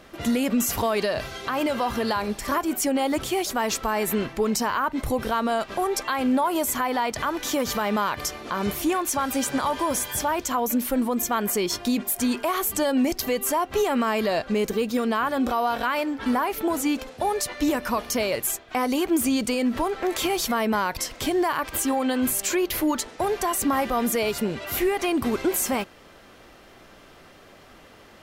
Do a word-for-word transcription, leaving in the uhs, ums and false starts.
Lebensfreude. Eine Woche lang traditionelle Kirchweihspeisen, bunte Abendprogramme und ein neues Highlight am Kirchweihmarkt. Am vierundzwanzigsten August zweitausendfünfundzwanzig gibt's die erste Mitwitzer Biermeile mit regionalen Brauereien, Live-Musik und Biercocktails. Erleben Sie den bunten Kirchweihmarkt, Kinderaktionen, Streetfood und das Maibaumsächen für den guten Zweck.